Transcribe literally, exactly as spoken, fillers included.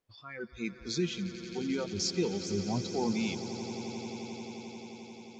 a higher paid position when you have the skills they want or need.